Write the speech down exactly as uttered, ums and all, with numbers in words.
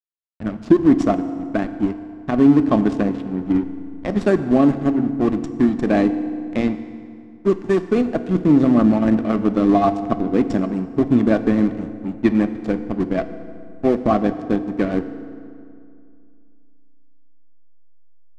And I'm super excited to be back here having the conversation with you. Episode one hundred forty-two today, and look, there's been a few things on my mind over the last couple of weeks, and I've been talking about them, and we did an episode probably about four or five episodes ago